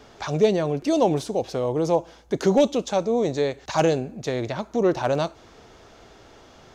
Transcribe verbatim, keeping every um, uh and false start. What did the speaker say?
방대한 양을 뛰어넘을 수가 없어요. 그래서 근데 그것조차도 이제 다른 이제 그냥 학부를 다른 학